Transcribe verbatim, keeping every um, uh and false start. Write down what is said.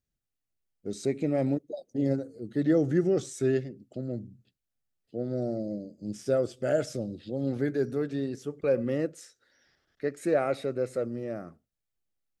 Eu sei que não é muito assim. Eu queria ouvir você como, como um salesperson, como um vendedor de suplementos. O que é que você acha dessa minha